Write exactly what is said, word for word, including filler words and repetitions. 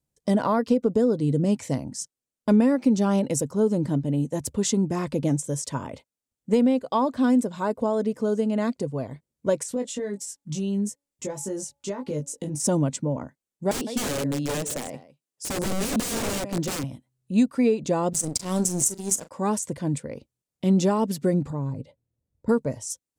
and our capability to make things. American Giant is a clothing company that's pushing back against this tide. They make all kinds of high-quality clothing and activewear, like sweatshirts, jeans, dresses, jackets, and so much more, right here in the U S A. So when you join American Giant, you create jobs in towns and cities across the country. And jobs bring pride, purpose,